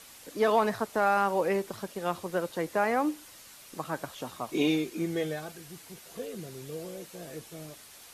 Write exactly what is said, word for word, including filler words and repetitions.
ירון, איך אתה רואה את החקירה החוזרת שהייתה היום? ואחר כך שחר. היא מלאה בוויכוחים, אני לא רואה את ה...